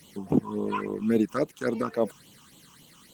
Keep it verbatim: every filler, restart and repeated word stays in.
meritat, chiar dacă a